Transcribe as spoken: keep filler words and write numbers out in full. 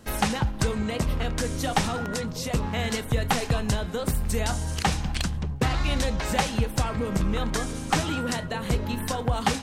Snap your neck and put your hoe in check. And if you take another step, back in the day, if I remember, clearly you had the hickey for a hoop.